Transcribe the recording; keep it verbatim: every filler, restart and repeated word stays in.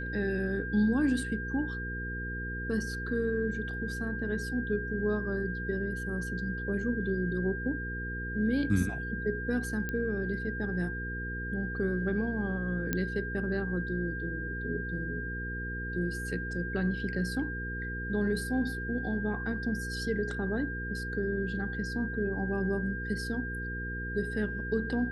Euh, moi, je suis pour parce que je trouve ça intéressant de pouvoir euh, libérer ça, ça dans trois jours de, de repos. Mais ça Mhm. me fait peur, c'est un peu euh, l'effet pervers. Donc euh, vraiment euh, l'effet pervers de, de, de, de- de cette planification, dans le sens où on va intensifier le travail, parce que j'ai l'impression qu'on va avoir une pression de faire autant